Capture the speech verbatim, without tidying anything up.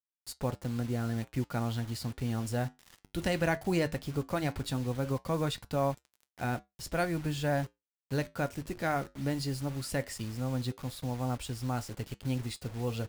sportem medialnym jak piłka nożna, gdzie są pieniądze. Tutaj brakuje takiego konia pociągowego, kogoś, kto e, sprawiłby, że lekkoatletyka będzie znowu sexy, znowu będzie konsumowana przez masę, tak jak niegdyś to było, że